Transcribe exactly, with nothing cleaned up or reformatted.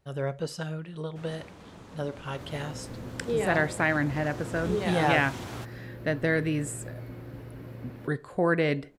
another episode a little bit, another podcast. Yeah. Is that our Siren Head episode? Yeah. yeah. yeah. That there are these recorded